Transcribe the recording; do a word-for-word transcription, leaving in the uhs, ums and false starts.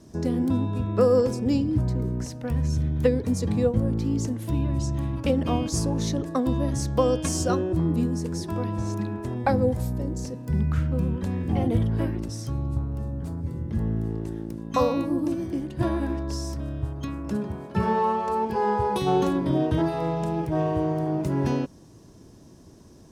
People's need to express their insecurities and fears in our social unrest, but some views expressed are offensive and cruel, and it hurts. Oh, it hurts.